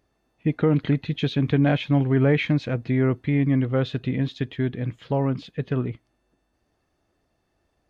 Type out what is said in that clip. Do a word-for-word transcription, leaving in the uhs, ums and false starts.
He currently teaches international relations at the European University Institute in Florence, Italy.